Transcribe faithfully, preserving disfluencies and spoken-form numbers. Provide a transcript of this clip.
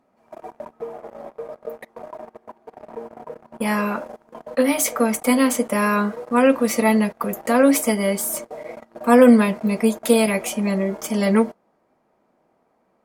Ja üheskoos täna seda valgusrännakut alustades palun ma, et me kõik keeraksime nüüd selle nupu